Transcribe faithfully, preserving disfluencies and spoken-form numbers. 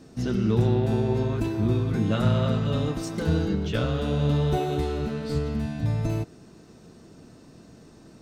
The Lord who loves the just.